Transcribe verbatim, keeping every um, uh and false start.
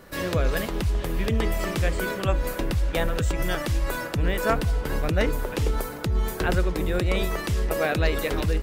भयो भने विभिन्न किसिमका सिस्मूलक ज्ञानहरू सिक्न हुनेछ भन्दै आजको भिडियो यही तपाईहरुलाई देखाउँदै